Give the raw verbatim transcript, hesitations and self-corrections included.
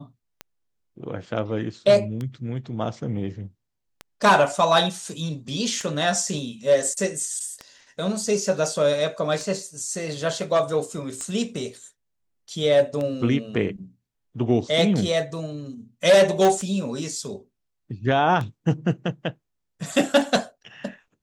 Eu achava isso É, muito, muito massa mesmo. cara, falar em, em bicho, né? Assim, é, cê- c- eu não sei se é da sua época, mas você já chegou a ver o filme Flipper, que é de Flipper, um. do É que golfinho? é de um. É do golfinho, isso. Já,